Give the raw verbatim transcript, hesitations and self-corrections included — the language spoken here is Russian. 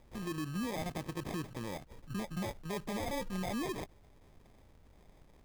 или любила она так это чувствовала. Но, но, но в поворотный момент